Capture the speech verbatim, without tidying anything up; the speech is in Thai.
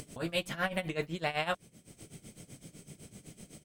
โอ้ยไม่ใช่นั่นเดือนที่แล้ว